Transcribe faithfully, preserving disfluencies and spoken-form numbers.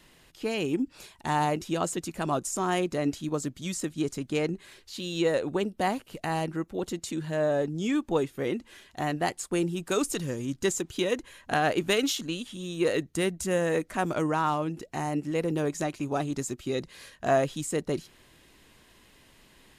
came, and he asked her to come outside, and he was abusive yet again. She uh, went back and reported to her new boyfriend, and that's when he ghosted her. He disappeared. Uh, eventually, he uh, did uh, come around and let her know exactly why he disappeared. Uh, he said that